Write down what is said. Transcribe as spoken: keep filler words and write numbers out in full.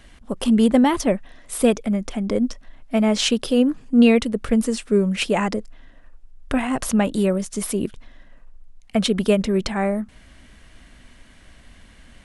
"What can be the matter?" said an attendant, and as she came near to the prince's room, she added, "Perhaps my ear was deceived," and she began to retire.